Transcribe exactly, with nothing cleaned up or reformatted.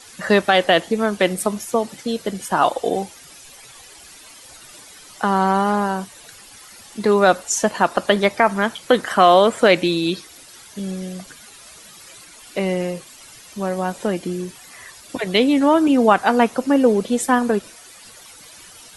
เคยไปแต่ที่มันเป็นส้มๆที่เป็นเสาอ่าดูแบบสถาปัตยกรรมนะตึกเขาสวยดีอืมเออวัดวัดสวยดีเหมือนได้ยินว่ามีวัดอะไรก็ไม่รู้ที่สร้างโดย